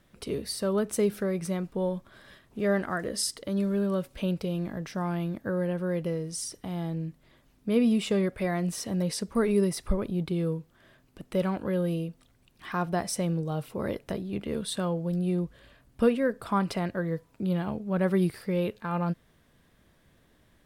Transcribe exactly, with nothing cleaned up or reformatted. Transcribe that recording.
too. So let's say, for example, you're an artist and you really love painting or drawing or whatever it is, and maybe you show your parents and they support you, they support what you do, but they don't really have that same love for it that you do. So when you put your content or your, you know, whatever you create out on